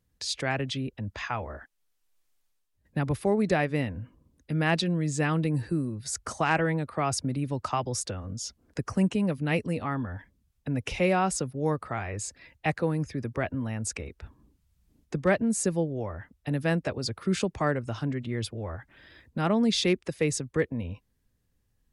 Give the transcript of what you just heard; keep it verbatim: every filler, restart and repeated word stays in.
strategy, and power. Now, before we dive in, imagine resounding hooves clattering across medieval cobblestones, the clinking of knightly armor, and the chaos of war cries echoing through the Breton landscape. The Breton Civil War, an event that was a crucial part of the Hundred Years' War, not only shaped the face of Brittany,